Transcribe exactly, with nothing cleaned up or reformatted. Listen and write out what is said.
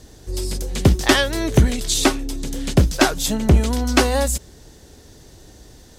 and preach about your new mess.